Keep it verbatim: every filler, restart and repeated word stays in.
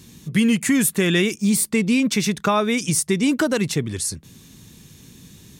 bin iki yüz T L'ye istediğin çeşit kahveyi istediğin kadar içebilirsin.